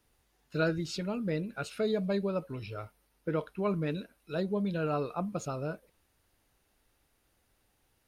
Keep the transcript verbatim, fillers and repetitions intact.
Tradicionalment es feia amb aigua de pluja, però actualment l'aigua mineral envasada és més segura.